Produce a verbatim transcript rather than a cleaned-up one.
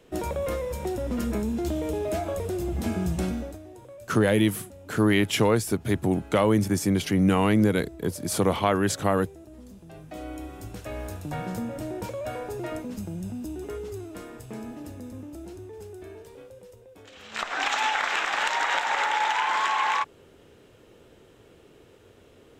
creative career choice that people go into this industry knowing that it, it's, it's sort of high risk, high risk.